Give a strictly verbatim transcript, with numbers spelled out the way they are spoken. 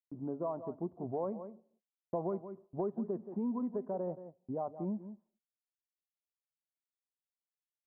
Și Dumnezeu a început cu voi? Sau voi, voi sunteți singurii pe care i-a atins?